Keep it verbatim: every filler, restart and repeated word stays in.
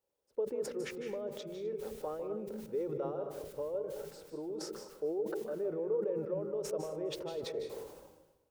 વનસ્પતિ સૃષ્ટિમાં ચીડ, પાઇન, દેવદાર, ફર, spruce, okay અને રોડોડેન્ડ્રોનનો સમાવેશ થાય છે.